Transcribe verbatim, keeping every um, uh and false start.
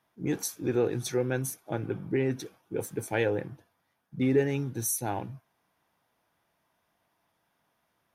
Mute little instruments on the bridge of the violin, deadening the sound.